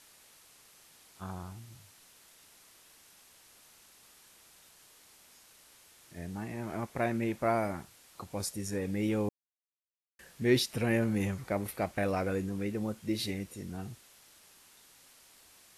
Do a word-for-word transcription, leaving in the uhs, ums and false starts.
Ah, é, mas é é uma praia meio pra. Que eu posso dizer, meio. Meio estranha mesmo. Acaba ficar pelado ali no meio de um monte de gente, não.